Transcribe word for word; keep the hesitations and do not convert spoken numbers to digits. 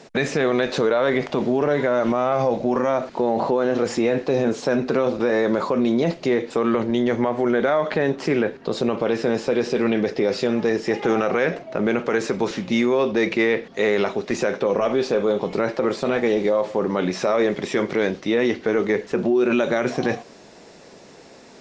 Parece un hecho grave que esto ocurra y que además ocurra con jóvenes residentes en centros de mejor niñez, que son los niños más vulnerados que hay en Chile. Entonces nos parece necesario hacer una investigación de si esto es una red. También nos parece positivo de que eh, la justicia ha actuado rápido y se puede encontrar a esta persona que haya quedado formalizado y en prisión preventiva, y espero que se pudre en la cárcel